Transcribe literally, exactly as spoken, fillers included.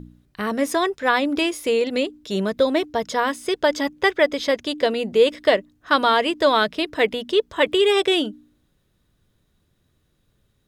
Amazon prime day cell में कीमतों में पचास से पचहत्तर प्रतिशत की कमी देखकर हमारी तो आँखें फटी की फटी रह गईं।